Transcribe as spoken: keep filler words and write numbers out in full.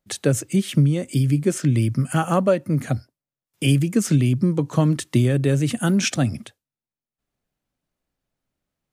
dass ich mir ewiges Leben erarbeiten kann. Ewiges Leben bekommt der, der sich anstrengt.